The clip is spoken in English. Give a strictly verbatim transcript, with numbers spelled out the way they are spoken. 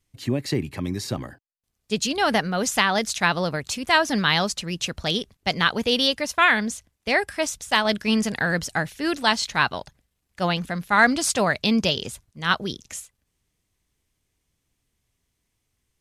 Q X eighty coming this summer. Did you know that most salads travel over two thousand miles to reach your plate? But not with eighty acres Farms. Their crisp salad greens and herbs are food less traveled, going from farm to store in days, not weeks.